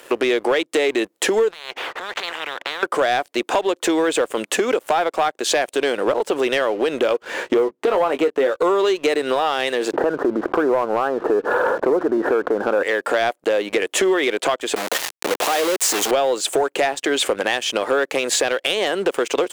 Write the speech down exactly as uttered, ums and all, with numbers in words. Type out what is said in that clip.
It'll be a great day to tour the Hurricane Hunter aircraft. The public tours are from two to five o'clock this afternoon, a relatively narrow window. You're going to want to get there early, get in line. There's a tendency to be pretty long lines to, to look at these Hurricane Hunter aircraft. Uh, you get a tour, you get to talk to some pilots as well as forecasters from the National Hurricane Center and the First Alert